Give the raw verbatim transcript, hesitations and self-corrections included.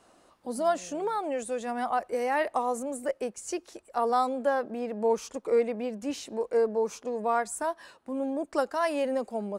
O zaman şunu mu anlıyoruz hocam? Yani eğer ağzımızda eksik alanda bir boşluk, öyle bir diş boşluğu varsa bunun mutlaka yerine konması